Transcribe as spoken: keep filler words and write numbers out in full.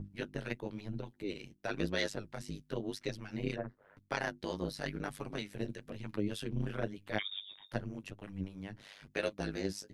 yo te recomiendo que tal vez vayas al pasito, busques maneras. Para todos hay una forma diferente. Por ejemplo, yo soy muy radical, estar mucho con mi niña, pero tal vez